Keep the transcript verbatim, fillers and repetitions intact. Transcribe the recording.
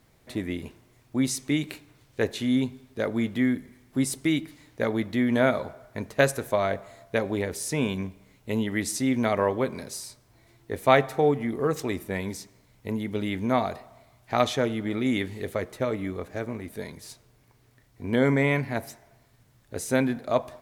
to thee. We speak that ye that we do we speak that we do know, and testify that we have seen, and ye receive not our witness. If I told you earthly things, and ye believe not, how shall you believe if I tell you of heavenly things? And no man hath ascended up